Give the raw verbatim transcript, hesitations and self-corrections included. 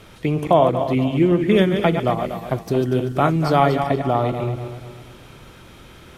been called the European pipeline after the Banzai Pipeline in